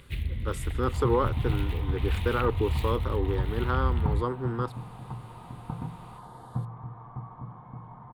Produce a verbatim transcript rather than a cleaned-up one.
بس في نفس الوقت ال- اللي بيخترع الكورسات او بيعملها معظمهم ناس